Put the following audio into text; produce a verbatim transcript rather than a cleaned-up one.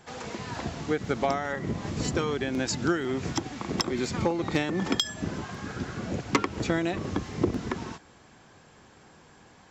with the bar stowed in this groove, we just pull the pin, turn it,